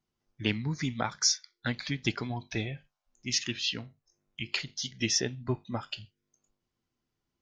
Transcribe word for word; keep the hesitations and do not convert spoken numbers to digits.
Les Movie Marks incluent des commentaires, descriptions et critiques des scènes bookmarkées.